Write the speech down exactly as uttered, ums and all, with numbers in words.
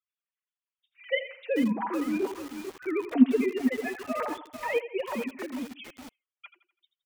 Le contenu de cet accord a été rendu public.